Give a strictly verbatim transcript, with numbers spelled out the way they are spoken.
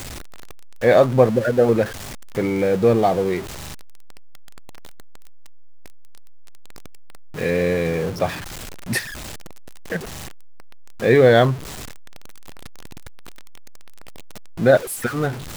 ايه اكبر بقى دولة في الدول العربية؟ إيه صح. ايوه يا عم. لا استنى.